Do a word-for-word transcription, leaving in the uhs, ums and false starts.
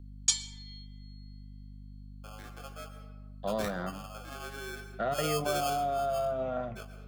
اه يا عم. ايوه.